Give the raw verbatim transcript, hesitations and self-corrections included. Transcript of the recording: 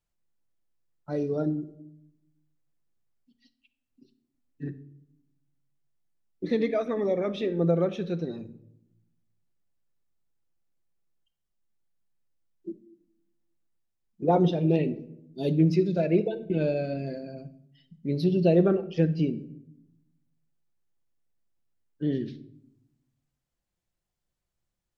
ايوه. لويس انريكي اصلا ما دربش ما دربش توتنهام. لا مش الماني. آه، جنسيته تقريبا آه، جنسيته تقريبا ارجنتيني. امم